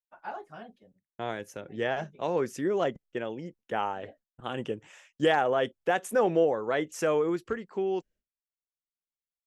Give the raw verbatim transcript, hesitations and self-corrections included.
I like Heineken. All right, so yeah. Oh, so you're like an elite guy, Heineken. Yeah, like that's no more, right? So it was pretty cool